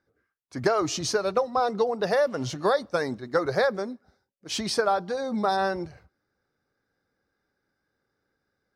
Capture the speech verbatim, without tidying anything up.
to go. She said, I don't mind going to heaven. It's a great thing to go to heaven. But she said, I do mind